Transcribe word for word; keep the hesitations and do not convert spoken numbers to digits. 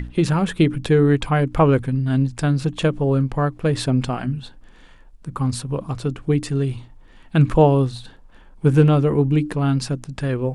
He's housekeeper to a retired publican and attends a chapel in Park Place sometimes, the constable uttered weightily, and paused, with another oblique glance at the table.